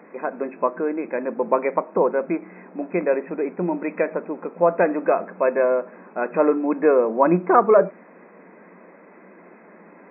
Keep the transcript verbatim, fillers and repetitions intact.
Lihat Don Chewbacca ni kerana berbagai faktor, tapi mungkin dari sudut itu memberikan satu kekuatan juga kepada uh, calon muda wanita pula.